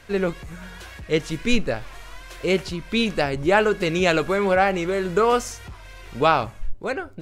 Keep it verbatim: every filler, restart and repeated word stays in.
Lo... El chipita. El chipita. Ya lo tenía. Lo puede mejorar a nivel dos. Wow. Bueno.